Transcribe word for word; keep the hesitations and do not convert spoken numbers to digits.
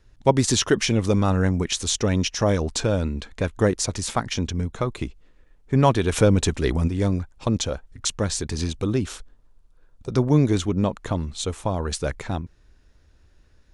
Bobby's description of the manner in which the strange trail turned gave great satisfaction to Mukoki, who nodded affirmatively when the young hunter expressed it as his belief that the Woongas would not come so far as their camp.